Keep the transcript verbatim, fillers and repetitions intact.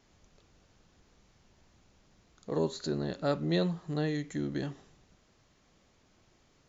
родственный обмен на ютубе